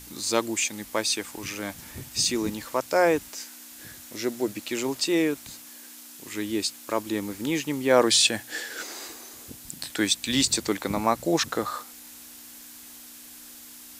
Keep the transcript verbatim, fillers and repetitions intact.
загущенный посев уже силы не хватает, уже бобики желтеют, уже есть проблемы в нижнем ярусе, то есть листья только на макушках.